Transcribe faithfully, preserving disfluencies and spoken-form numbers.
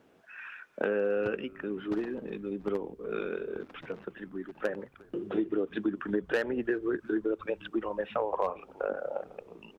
Uh, e que o júri deliberou, uh, portanto, atribuir o prémio, deliberou atribuir o primeiro prémio e deliberou também atribuir uma menção honrosa. Uh,